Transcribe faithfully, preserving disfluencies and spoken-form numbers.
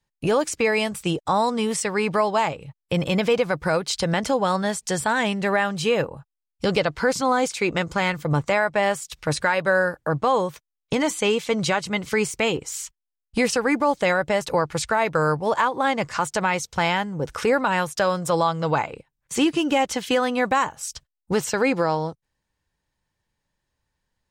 You'll experience the all-new Cerebral Way, an innovative approach to mental wellness designed around you. You'll get a personalized treatment plan from a therapist, prescriber, or both in a safe and judgment-free space. Your Cerebral therapist or prescriber will outline a customized plan with clear milestones along the way, so you can get to feeling your best. With Cerebral,